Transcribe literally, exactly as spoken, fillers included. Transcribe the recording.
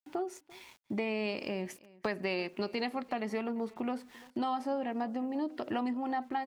de, eh, pues de no tiene fortalecidos los músculos, no vas a durar más de un minuto. Lo mismo una plancha.